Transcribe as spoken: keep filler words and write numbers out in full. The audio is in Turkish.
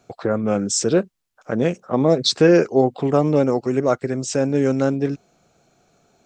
okuyan mühendisleri. Hani ama işte o okuldan da hani o öyle bir akademisyenliğe yönlendirildi